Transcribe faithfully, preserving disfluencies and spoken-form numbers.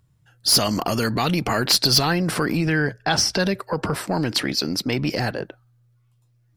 Some other body parts designed for either aesthetic or performance reasons may be added.